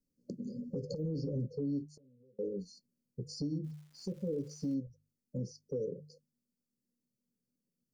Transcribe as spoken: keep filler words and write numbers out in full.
It comes in creeks and rivers, exceed, super exceed, and spirit.